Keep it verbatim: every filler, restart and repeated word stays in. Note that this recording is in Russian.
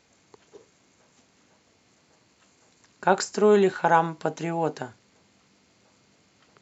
как строили храм патриота